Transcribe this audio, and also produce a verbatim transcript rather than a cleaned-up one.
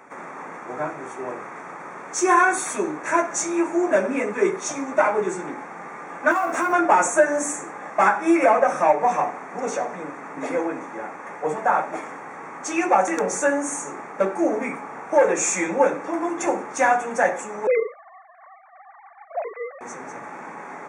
我刚才不说了，家属他几乎能面对，几乎大部分就是你。然后他们把生死、把医疗的好不好，如果小病你没有问题啊，我说大病，几乎把这种生死的顾虑或者询问，通通就加诸在诸位身上。